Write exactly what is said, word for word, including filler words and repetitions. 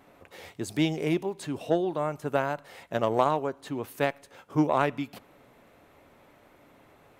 is being able to hold on to that and allow it to affect who I become.